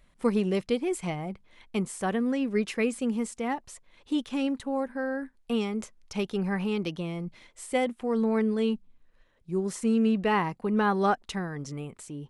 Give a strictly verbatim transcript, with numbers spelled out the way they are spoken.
For he lifted his head, and suddenly retracing his steps, he came toward her, and, taking her hand again, said forlornly, "You'll see me back when my luck turns, Nancy."